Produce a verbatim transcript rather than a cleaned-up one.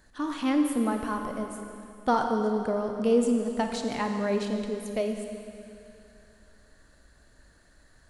"How handsome my papa is," thought the little girl, gazing with affectionate admiration into his face.